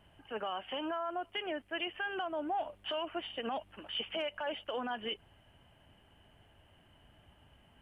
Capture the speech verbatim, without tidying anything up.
ですが、仙川の地に移り住んだのも調布市のその市政開始と同じ